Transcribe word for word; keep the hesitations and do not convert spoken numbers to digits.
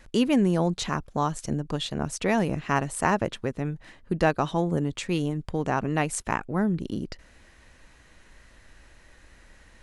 Even the old chap lost in the bush in Australia had a savage with him who dug a hole in a tree and pulled out a nice fat worm to eat.